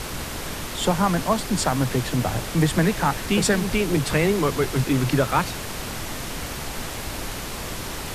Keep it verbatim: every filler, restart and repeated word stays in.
så har man også den samme effekt som dig. Hvis man ikke har... Det er eksempel, det er min træning, må, må, jeg vil give dig ret.